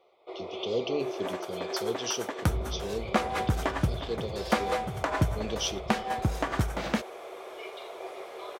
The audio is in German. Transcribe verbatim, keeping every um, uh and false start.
Die Bedeutung für die pharmazeutische Produktion wird in der Fachliteratur unterschiedlich.